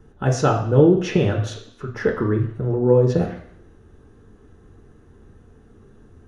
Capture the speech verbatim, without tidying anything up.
I saw no chance for trickery in Leroy's act.